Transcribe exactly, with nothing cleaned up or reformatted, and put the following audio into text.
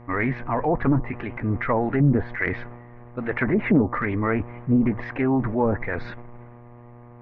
Creameries are automatically controlled industries, but the traditional creamery needed skilled workers.